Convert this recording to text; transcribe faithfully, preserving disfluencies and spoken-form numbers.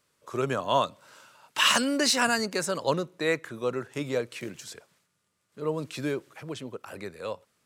그러면 반드시 하나님께서는 어느 때 그거를 회개할 기회를 주세요. 여러분 기도해 보시면 그걸 알게 돼요.